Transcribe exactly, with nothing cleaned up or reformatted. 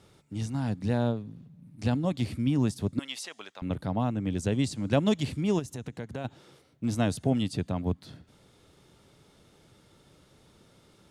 не знаю, для, для многих милость, вот, ну не все были там наркоманами или зависимыми, для многих милость — это когда, не знаю, вспомните там вот